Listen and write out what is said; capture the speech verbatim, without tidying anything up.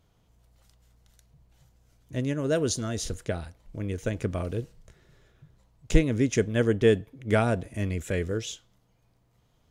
And you know, that was nice of God when you think about it. King of Egypt never did God any favors.